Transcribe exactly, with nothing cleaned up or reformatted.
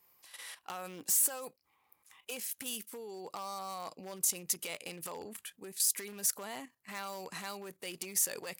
Um, so if people are wanting to get involved with Streamer Square, how how would they do so? Where